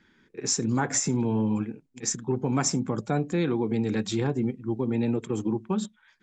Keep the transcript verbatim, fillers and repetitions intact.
es el máximo, es el grupo más importante, luego viene la Jihad y luego vienen otros grupos.